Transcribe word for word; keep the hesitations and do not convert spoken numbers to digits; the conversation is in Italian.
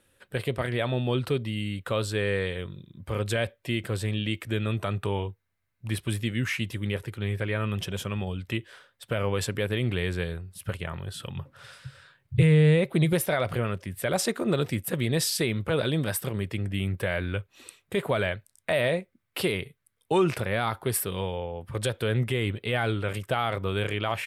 Perché parliamo molto di cose, progetti, cose in leaked, non tanto dispositivi usciti, quindi articoli in italiano non ce ne sono molti. Spero voi sappiate l'inglese, speriamo insomma. E quindi questa era la prima notizia. La seconda notizia viene sempre dall'investor meeting di Intel, che qual è? È che oltre a questo progetto Endgame e al ritardo del rilascio